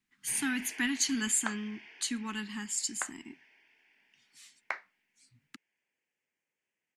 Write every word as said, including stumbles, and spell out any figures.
So it's better to listen to what it has to say.